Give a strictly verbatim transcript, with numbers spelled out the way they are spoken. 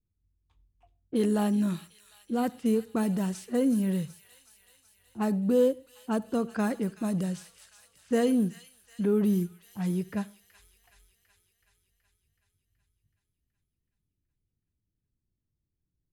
Ìlànà láti padà sẹ́yìn rẹ̀ – a gbé atọ́ka ìpadà-sẹ́yìn lórí àyíká.